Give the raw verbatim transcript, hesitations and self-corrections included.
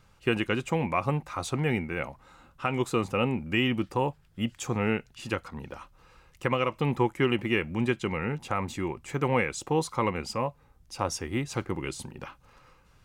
현재까지 총 사십오 명인데요. 한국 선수단은 내일부터 입촌을 시작합니다. 개막을 앞둔 도쿄올림픽의 문제점을 잠시 후 최동호의 스포츠 칼럼에서 자세히 살펴보겠습니다.